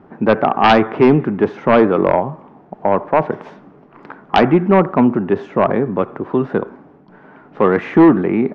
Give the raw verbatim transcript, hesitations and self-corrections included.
that I came to destroy the law or prophets. I did not come to destroy, but to fulfill. For assuredly